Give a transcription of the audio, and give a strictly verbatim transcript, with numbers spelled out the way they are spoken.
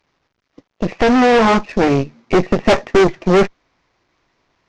The femoral artery is susceptible to